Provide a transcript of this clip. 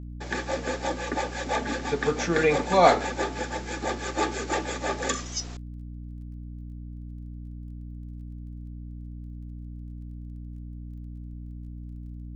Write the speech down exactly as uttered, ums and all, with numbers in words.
the protruding plug.